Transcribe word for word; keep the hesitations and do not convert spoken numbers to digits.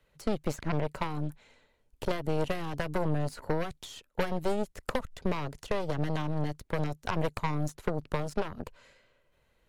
typisk amerikan, klädd i röda bomullsshorts och en vit kort magtröja med namnet på något amerikanskt fotbollslag.